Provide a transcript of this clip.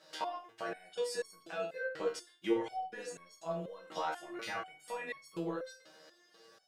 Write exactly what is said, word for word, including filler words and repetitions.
top financial systems out there puts your whole business on one platform. Accounting, finance, the works.